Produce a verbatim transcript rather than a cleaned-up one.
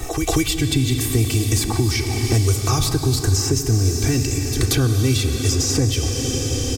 Quick, quick strategic thinking is crucial, and with obstacles consistently impending, determination is essential.